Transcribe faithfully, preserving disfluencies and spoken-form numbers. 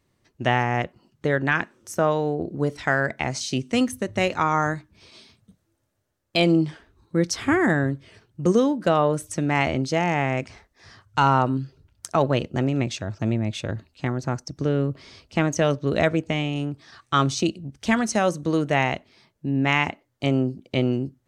that they're not so with her as she thinks that they are. In return, Blue goes to Matt and Jag. Um, oh, wait, let me make sure. Let me make sure. Cameron talks to Blue. Cameron tells Blue everything. Um, she Cameron tells Blue that Matt and, and